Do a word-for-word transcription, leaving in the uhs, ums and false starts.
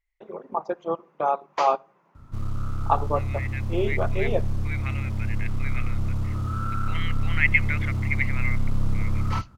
মাছের ঝোল, ডাল, ভাত, আলু ভর্তা, এই এই আর খুবই ভালো ব্যাপার, এটা খুবই ভালো ব্যাপার। কোন কোন আইটেমটা সবথেকে বেশি ভালো